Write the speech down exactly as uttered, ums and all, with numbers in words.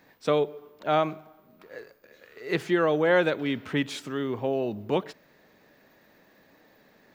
So, um, if you're aware that we preach through whole books,